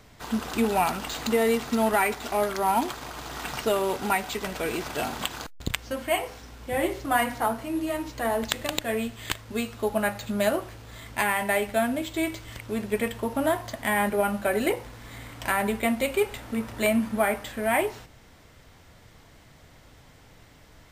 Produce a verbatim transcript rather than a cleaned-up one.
you want. There is no right or wrong. So my chicken curry is done. So friends, here is my South Indian style chicken curry with coconut milk, and I garnished it with grated coconut and one curry leaf, and you can take it with plain white rice.